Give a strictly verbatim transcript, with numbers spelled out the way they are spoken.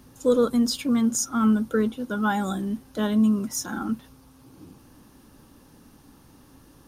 Little instruments on the bridge of the violin, deadening the sound.